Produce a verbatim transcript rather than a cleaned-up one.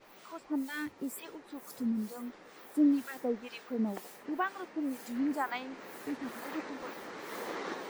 बेखौ सानना एसे उसुखुथु मोनदों। जोंनि बादायगिरिफोरनाव गोबां रोखोमनि दिहुनजानाय बेसादफोर दङ।